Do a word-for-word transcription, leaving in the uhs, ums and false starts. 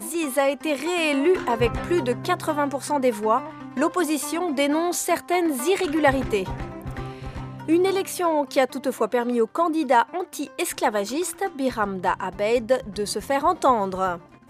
Aziz a été réélu avec plus de quatre-vingts pour cent des voix. L'opposition dénonce certaines irrégularités. Une élection qui a toutefois permis au candidat anti-esclavagiste, Biramda Abeid, de se faire entendre.